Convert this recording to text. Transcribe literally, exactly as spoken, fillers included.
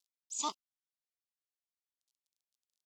さ